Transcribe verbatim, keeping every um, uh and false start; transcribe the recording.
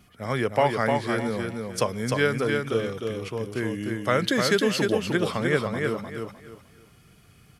然后也包含一些那种早年间的一个，比如说对于，反正这些都是我们这个行业的嘛，对吧？